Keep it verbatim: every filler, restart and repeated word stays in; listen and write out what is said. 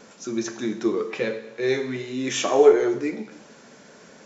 So basically we took a cab and we showered and everything.